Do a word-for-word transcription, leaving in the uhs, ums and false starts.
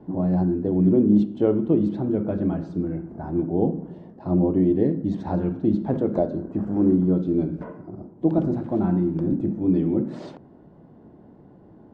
보아야 하는데 오늘은 이십 절부터 이십삼 절까지 말씀을 나누고 다음 월요일에 이십사 절부터 이십팔 절까지 뒷부분에 이어지는 똑같은 사건 안에 있는 뒷부분 내용을